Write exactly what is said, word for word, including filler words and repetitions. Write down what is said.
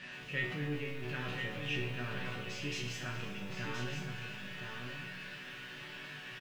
che è quello di aiutarci ad accettare qualsiasi stato mentale